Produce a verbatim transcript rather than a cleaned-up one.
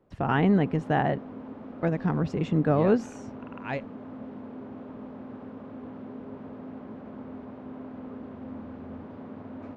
fine? Like, is that where the conversation goes? Yeah, I...